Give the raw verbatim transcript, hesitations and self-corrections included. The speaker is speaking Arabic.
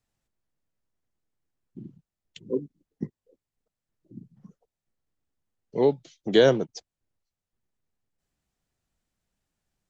اوب جامد.